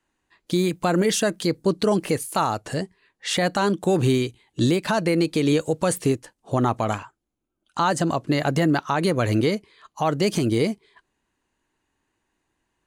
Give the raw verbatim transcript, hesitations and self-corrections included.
कि परमेश्वर के पुत्रों के साथ शैतान को भी लेखा देने के लिए उपस्थित होना पड़ा। आज हम अपने अध्ययन में आगे बढ़ेंगे और देखेंगे